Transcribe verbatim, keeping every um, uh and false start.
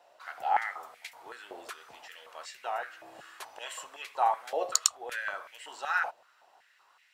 cadáver, coisa, usa que tira a opacidade. Posso botar uma outra coisa, posso usar